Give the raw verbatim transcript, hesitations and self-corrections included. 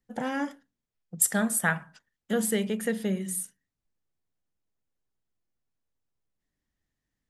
Pra descansar. Eu sei, o que que você fez?